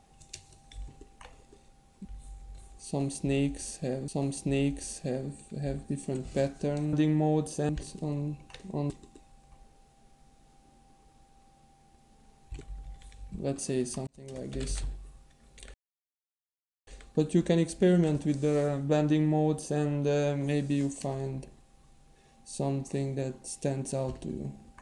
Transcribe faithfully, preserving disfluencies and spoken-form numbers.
Some snakes have some snakes have have different pattern modes and on on let's say something like this. But you can experiment with the blending modes and uh, maybe you find something that stands out to you.